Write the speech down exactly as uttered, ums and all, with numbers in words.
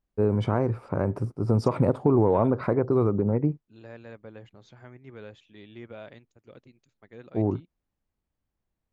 مش عارف انت تنصحني ادخل، ولو لا عندك حاجه تقدر تقدمها لي. لا لا بلاش نصيحة مني، بلاش. ليه, ليه بقى؟ انت دلوقتي انت في مجال الاي قول. تي.